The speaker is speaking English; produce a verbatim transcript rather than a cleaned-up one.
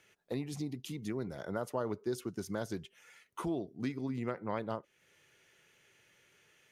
And you just need to keep doing that. And that's why with this, with this message, cool, legally, you might, might not